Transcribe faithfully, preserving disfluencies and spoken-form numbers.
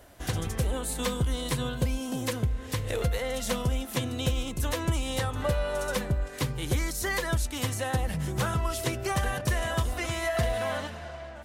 No teu sorriso lindo eu vejo o infinito, meu amor. E se Deus quiser, vamos ficar até o fim.